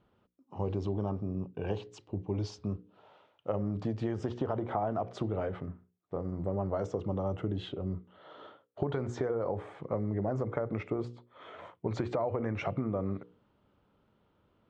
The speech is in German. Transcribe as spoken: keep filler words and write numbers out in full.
heute sogenannten Rechtspopulisten, ähm, die, die sich die Radikalen abzugreifen. Dann, weil man weiß, dass man da natürlich ähm, potenziell auf ähm, Gemeinsamkeiten stößt und sich da auch in den Schatten dann